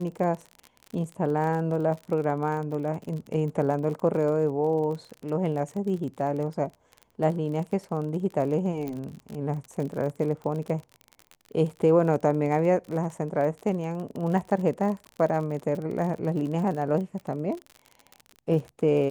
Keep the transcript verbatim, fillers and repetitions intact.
técnicas, instalándolas, programándolas, in- e instalando el correo de voz, los enlaces digitales, o sea, las líneas que son digitales en, en las centrales telefónicas. Este, bueno, también había, las centrales tenían unas tarjetas para meter la- las líneas analógicas también. Este,